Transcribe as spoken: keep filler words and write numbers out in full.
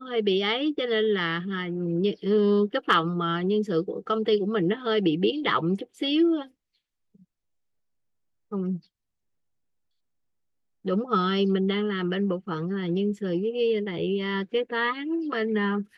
hơi bị ấy, cho nên là à, như, ừ, cái phòng mà nhân sự của công ty của mình nó hơi bị biến động chút xíu á. Ừ, đúng rồi, mình đang làm bên bộ phận là nhân sự với lại à, kế toán bên à,